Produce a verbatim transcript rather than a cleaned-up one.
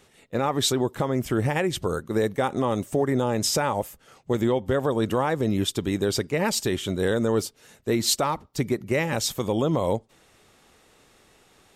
And obviously we're coming through Hattiesburg. They had gotten on forty-nine South, where the old Beverly Drive-In used to be. There's a gas station there, and there was they stopped to get gas for the limo.